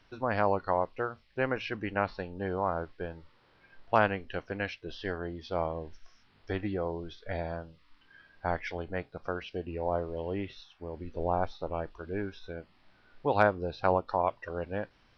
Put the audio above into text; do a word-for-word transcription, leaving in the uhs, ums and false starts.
This is my helicopter. The image should be nothing new. I've been planning to finish the series of videos and actually make the first video I release will be the last that I produce, and we'll have this helicopter in it.